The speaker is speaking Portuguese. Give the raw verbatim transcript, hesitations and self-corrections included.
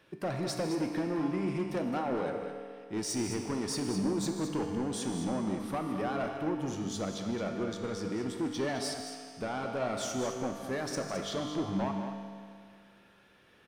Guitarrista americano Lee Ritenour. Esse reconhecido músico tornou-se um nome familiar a todos os admiradores brasileiros do jazz, dada a sua confessa paixão por nó.